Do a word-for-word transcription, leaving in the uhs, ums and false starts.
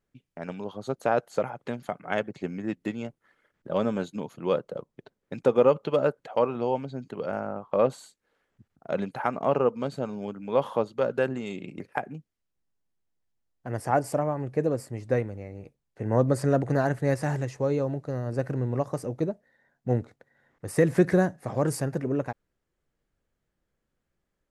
يعني الملخصات ساعات صراحة بتنفع معايا، بتلم لي الدنيا لو انا مزنوق في الوقت او كده. انت جربت بقى الحوار اللي هو مثلا تبقى خلاص الامتحان قرب مثلا والملخص بقى ده اللي يلحقني؟ انا ساعات الصراحه بعمل كده بس مش دايما، يعني في المواد مثلا اللي أنا بكون عارف ان هي سهله شويه وممكن اذاكر من ملخص او كده ممكن. بس هي الفكره في حوار السنات اللي بقول لك